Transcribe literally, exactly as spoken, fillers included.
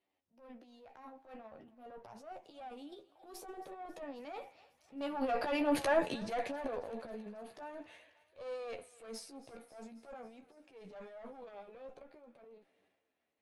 volví a, bueno, me lo pasé y ahí, justamente cuando lo terminé, me jugué a Ocarina of Time y ya claro, Ocarina of Time eh, fue súper fácil para mí porque ya me había jugado lo otro que me pareció.